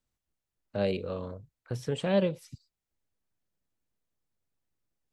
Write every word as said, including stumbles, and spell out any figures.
ايوه، بس مش عارف.